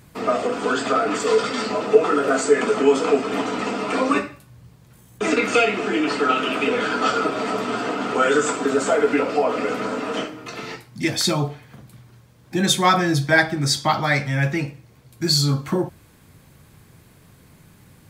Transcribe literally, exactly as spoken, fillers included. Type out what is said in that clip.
Not the first time, so I'm hoping, like I said, the doors are open. It's exciting for you, Mister Rodman, to be there. Well, it's, it's exciting to be a part of it. Yeah, so Dennis Rodman is back in the spotlight, and I think this is appropriate.